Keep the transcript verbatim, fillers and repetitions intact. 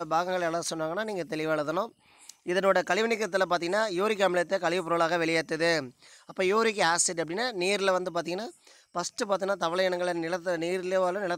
பாகங்கள் என்ன சொன்னாங்கன்னா நீங்கள் தெளிவாக எழுதணும். இதனோட கழிவு நீக்கத்தில் பார்த்திங்கன்னா யூரிக் அமிலத்தை கழிவுப் பொருளாக வெளியேற்றுது. அப்போ யூரிக் ஆசிட் அப்படின்னா நீரில் வந்து பார்த்திங்கன்னா ஃபஸ்ட்டு பார்த்தீங்கன்னா தவளை இனங்களை நிலத்தை நீர்லேயே வாழும் நில